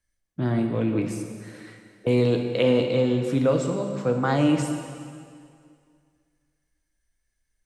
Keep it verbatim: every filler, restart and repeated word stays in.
mi amigo Luis. El, eh, el filósofo que fue maestro,